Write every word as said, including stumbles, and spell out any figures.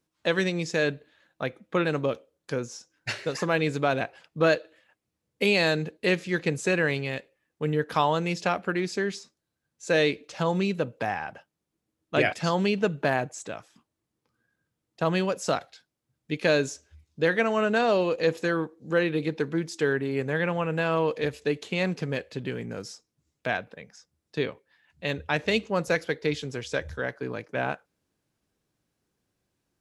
everything you said, like put it in a book because somebody needs to buy that. But, and if you're considering it, when you're calling these top producers, say, tell me the bad, like, yes. tell me the bad stuff. Tell me what sucked, because they're going to want to know if they're ready to get their boots dirty, and they're going to want to know if they can commit to doing those bad things too. And I think once expectations are set correctly like that,